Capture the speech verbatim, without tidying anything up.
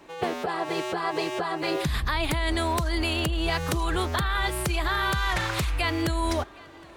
Pavé, pavé, pavé, I had no only a cool of